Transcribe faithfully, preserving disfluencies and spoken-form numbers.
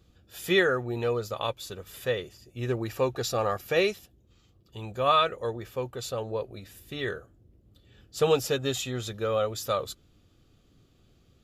Fear, we know, is the opposite of faith. Either we focus on our faith in God or we focus on what we fear. Someone said this years ago, I always thought it was